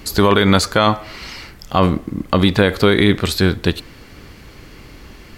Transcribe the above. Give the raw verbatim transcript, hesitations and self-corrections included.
festivaly dneska a, a víte, jak to je i prostě teď